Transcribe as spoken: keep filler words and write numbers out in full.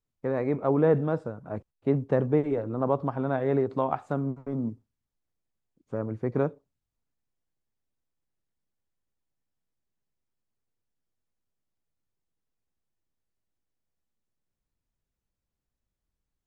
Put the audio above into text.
كده هجيب اولاد مثلا، اكيد تربيه، اللي انا بطمح ان انا عيالي يطلعوا احسن مني. فاهم الفكره؟